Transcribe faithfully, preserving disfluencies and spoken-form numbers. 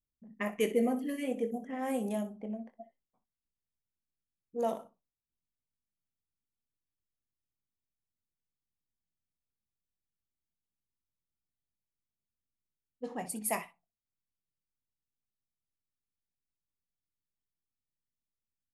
À, tiệc tiền mang thai, tiệc mang thai nhầm, tiệc mang thai. Lộn. Sức khỏe sinh sản.